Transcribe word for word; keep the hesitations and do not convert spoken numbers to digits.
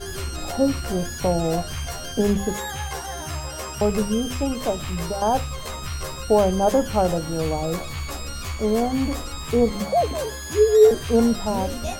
hatred soul into, or do you think that that's for another part of your life, and it, it impacts